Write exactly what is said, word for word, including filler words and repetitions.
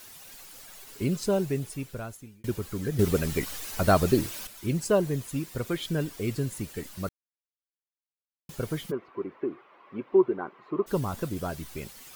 Insolvency பிராசஸில் ஈடுபட்டுள்ள நிறுவனங்கள், அதாவது இன்சால்வென்சி ப்ரொஃபஷனல் ஏஜென்சிகள் மற்றும் ப்ரொஃபஷனல்ஸ் குறித்து இப்போது நான் சுருக்கமாக விவாதிப்பேன்.